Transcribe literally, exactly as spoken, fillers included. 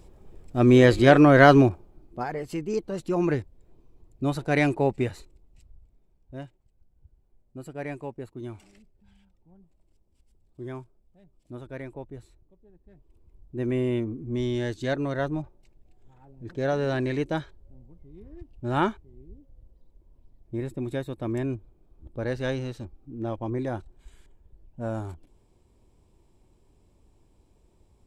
a mi ex yerno Erasmo. Parecidito este hombre. No sacarían copias. ¿Eh? No sacarían copias, cuñado. Cuñado. No sacarían copias. ¿Copia de qué? De mi, mi ex yerno Erasmo. El que era de Danielita. ¿Verdad? Mira, este muchacho también parece ahí, es una familia. Uh,